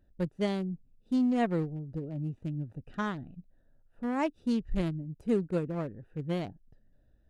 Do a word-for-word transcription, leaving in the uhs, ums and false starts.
But then he never will do anything of the kind, for I keep him in too good order for that.